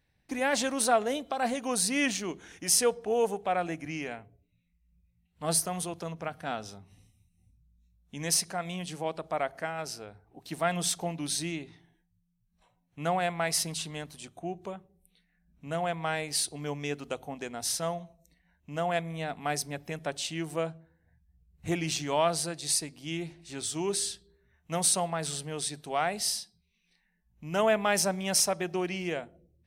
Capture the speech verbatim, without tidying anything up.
criar Jerusalém para regozijo e seu povo para alegria. Nós estamos voltando para casa. E nesse caminho de volta para casa, o que vai nos conduzir não é mais sentimento de culpa, não é mais o meu medo da condenação, não é minha, mais minha tentativa religiosa de seguir Jesus, não são mais os meus rituais, não é mais a minha sabedoria